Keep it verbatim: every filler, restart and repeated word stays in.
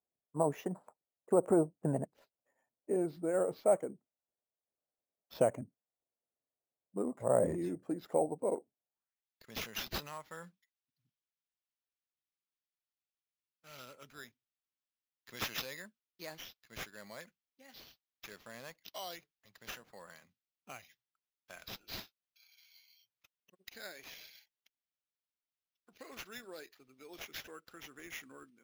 Motion to approve the minutes. Is there a second? Second. Luke, all right. Can you please call the vote? Commissioner Schützenhofer? Uh, agree. Commissioner Sager? Yes. Commissioner Graham-White? Yes. Chair Franek? Aye. And Commissioner Forehand? Aye. Passes. Okay. Proposed rewrite for the Village Historic Preservation Ordinance.